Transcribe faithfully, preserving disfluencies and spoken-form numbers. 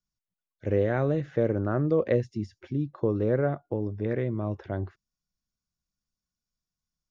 Reale Fernando estis pli kolera ol vere maltrankvila.